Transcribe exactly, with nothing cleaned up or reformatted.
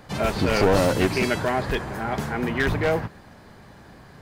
Uh, so uh, you came across it how, how many years ago?